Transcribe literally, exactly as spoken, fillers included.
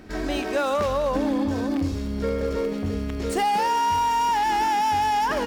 me go. Tell